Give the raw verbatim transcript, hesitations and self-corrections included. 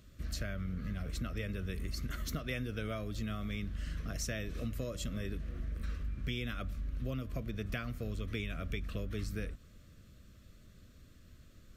But, um, you know, it's not the end of the it's not, it's not the end of the road. You know what I mean? Like I said, unfortunately, being at a, one of probably the downfalls of being at a big club is that